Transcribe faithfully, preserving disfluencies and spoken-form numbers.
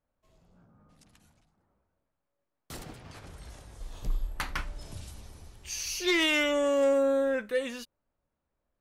Shit, deze